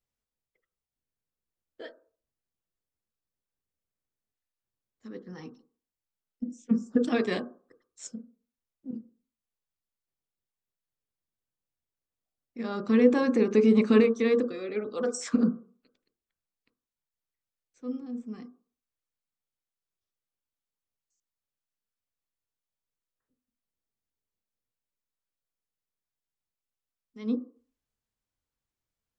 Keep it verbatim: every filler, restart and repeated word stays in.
え、食べてない。食べてない。そう。いやー、カレー食べてる時にカレー嫌いとか言われるからさ。そんなんじゃない。何？